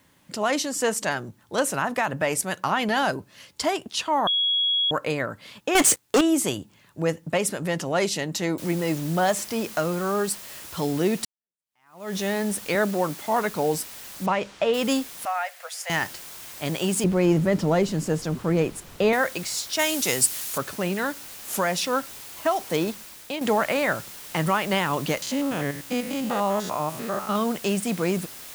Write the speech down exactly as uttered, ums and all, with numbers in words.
Ventilation system. Listen, I've got a basement. I know. Take charge for air. It's easy with basement ventilation to remove musty odors, pollutants, allergens, airborne particles by eighty-five percent. An Easy Breathe ventilation system creates air exchanges for cleaner, fresher, healthy indoor air. And right now, get two hundred fifty dollars off your own Easy Breathe